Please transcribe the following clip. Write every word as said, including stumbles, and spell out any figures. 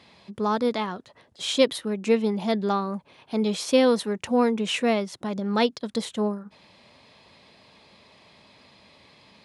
Blotted out, the ships were driven headlong, and their sails were torn to shreds by the might of the storm.